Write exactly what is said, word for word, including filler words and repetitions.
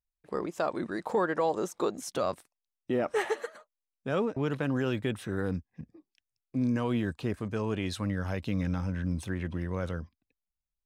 where we thought we recorded all this good stuff. Yeah. That would have been really good for uh, know your capabilities when you're hiking in one hundred three degree weather.